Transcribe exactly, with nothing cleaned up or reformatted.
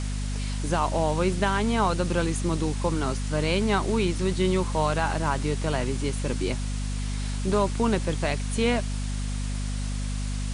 Za ovo izdanje odabrali smo duhovna ostvarenja u izvođenju hora Radio Televizije Srbije. Do pune perfekcije